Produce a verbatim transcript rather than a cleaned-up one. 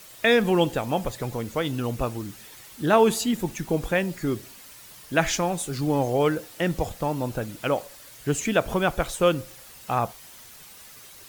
involontairement parce qu'encore une fois, ils ne l'ont pas voulu. Là aussi, il faut que tu comprennes que la chance joue un rôle important dans ta vie. Alors, je suis la première personne à